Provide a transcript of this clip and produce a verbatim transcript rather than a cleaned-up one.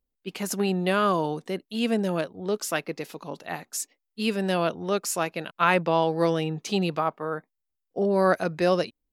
because we know that even though it looks like a difficult X, even though it looks like an eyeball rolling teeny bopper or a bill that